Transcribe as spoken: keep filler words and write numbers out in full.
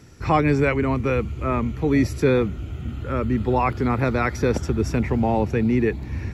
cognizant that we don't want the um, police to uh, be blocked and not have access to the central mall if they need it.